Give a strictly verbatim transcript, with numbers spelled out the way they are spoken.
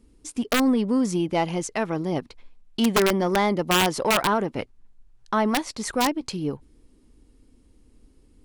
He's the only Woozy that has ever lived, either in the land of Oz or out of it. I must describe it to you.